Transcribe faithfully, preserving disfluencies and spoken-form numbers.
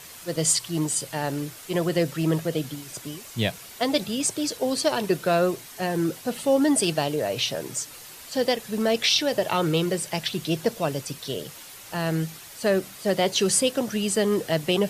with the schemes, um, you know, with the agreement with the D S Ps. Yeah. And the D S Ps also undergo um, performance evaluations so that we make sure that our members actually get the quality care. Um, so, so that's your second reason, uh, benefit.